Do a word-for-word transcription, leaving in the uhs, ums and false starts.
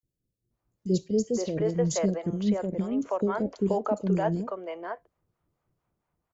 Després de ser denunciat per un informant, fou capturat i condemnat